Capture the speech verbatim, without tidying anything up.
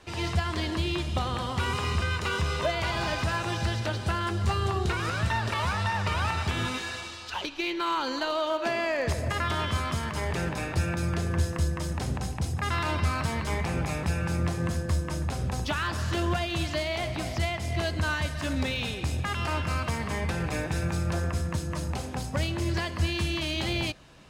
All over. Just the way that you said goodnight to me brings that feeling.